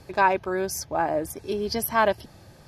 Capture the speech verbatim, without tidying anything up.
The guy Bruce was, he just had a few